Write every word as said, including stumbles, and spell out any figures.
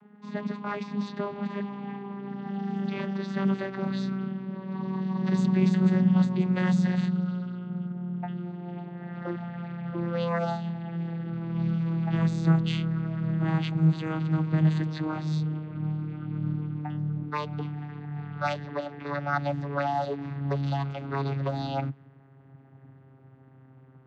Set device installed within. And the sound of echoes. The space within must be massive. Really? As such, rash moves are of no benefit to us. Like, like when you're on his way, we can't get rid of him.